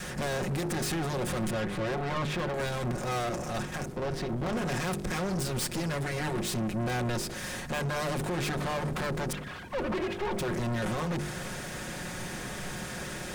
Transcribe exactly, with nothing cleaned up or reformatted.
Uh, get this, here's a little fun fact for you. We all shed around, uh, uh, let's see, one and a half pounds of skin every year, which seems madness. And, uh, of course, your car- carpets are the biggest filter in your home.